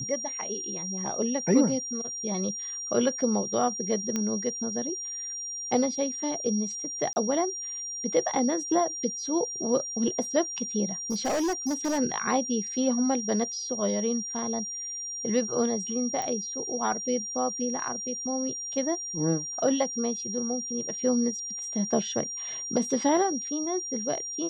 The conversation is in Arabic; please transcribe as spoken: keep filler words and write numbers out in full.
بجد حقيقي يعني هاقول لك أيوه. وجهة ن يعني هاقول لك الموضوع بجد من وجهة نظري، أنا شايفة إن الست أولًا بتبقى نازلة بتسوق و والأسباب كتيرة، مش هاقول لك مثلًا عادي في هم البنات الصغيرين فعلًا اللي بيبقوا نازلين بقى يسوقوا عربية بابي، لأ عربية مامي كده، إمم. هاقول لك ماشي دول ممكن يبقى فيهم نسبة استهتار شوية، بس فعلًا في ناس دلوقتي